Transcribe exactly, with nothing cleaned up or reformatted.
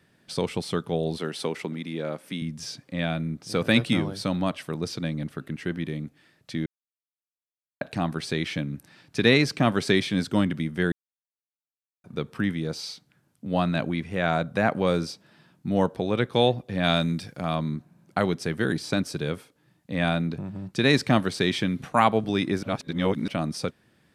social circles or social media feeds. And so yeah, thank definitely. you so much for listening and for contributing to that conversation. Today's conversation is going to be very the previous one that we've had. That was more political and um, I would say very sensitive. And mm-hmm. today's conversation probably is not on such